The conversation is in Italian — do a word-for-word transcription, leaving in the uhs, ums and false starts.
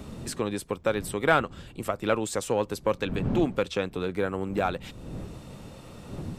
Riescono di esportare il suo grano, infatti la Russia a sua volta esporta il ventuno per cento del grano mondiale.